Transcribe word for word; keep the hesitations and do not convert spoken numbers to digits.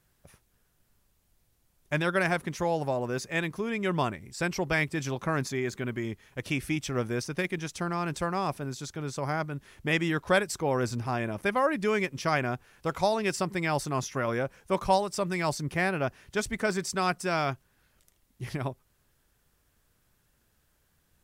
And they're going to have control of all of this, and including your money. Central bank digital currency is going to be a key feature of this that they can just turn on and turn off, and it's just going to so happen maybe your credit score isn't high enough. They've already doing it in China. They're calling it something else in Australia. They'll call it something else in Canada just because it's not, uh, you know,